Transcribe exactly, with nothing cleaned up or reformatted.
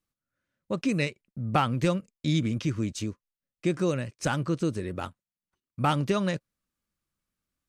我竟然梦中移民去非洲，结果呢，昨昏做一个梦，梦中呢，